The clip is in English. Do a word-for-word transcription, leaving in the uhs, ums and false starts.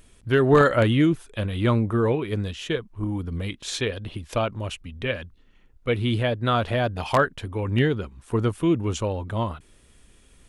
There were a youth and a young girl in the ship who the mate said he thought must be dead, but he had not had the heart to go near them, for the food was all gone.